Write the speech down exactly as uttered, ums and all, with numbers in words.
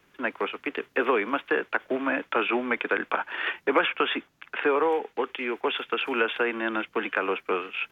να εκπροσωπείτε. Εδώ είμαστε, τα ακούμε, τα ζούμε κτλ. Εν πάση περιπτώσει, θεωρώ ότι ο Κώστας Τασούλας θα είναι ένας πολύ καλός πρόεδρος.